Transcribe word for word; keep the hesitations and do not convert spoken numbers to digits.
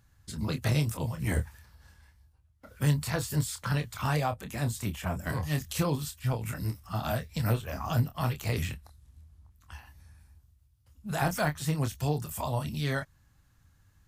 It's painful when your intestines kind of tie up against each other. Oh. It kills children, uh, you know, on, on occasion. That vaccine was pulled the following year.